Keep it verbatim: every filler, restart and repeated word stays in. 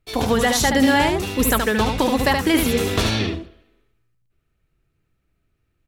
Pour vos achats de Noël ou simplement pour vous faire plaisir.